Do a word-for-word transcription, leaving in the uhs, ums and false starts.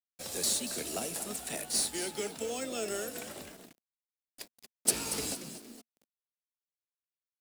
The Secret Life of Pets. Be a good boy, Leonard.